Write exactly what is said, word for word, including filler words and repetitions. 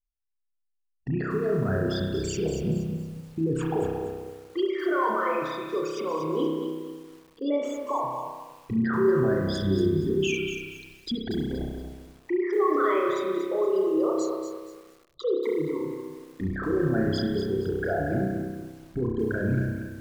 Τι χρώμα έχει το χιόνι? Λευκό. Τι χρώμα έχει το χιόνι? Λευκό. Τι χρώμα έχει ο ήλιος? Κίτρινο. Τι χρώμα έχει ο ήλιος? Κίτρινο. Τι χρώμα έχει το πορτοκάλι? Πορτοκαλί.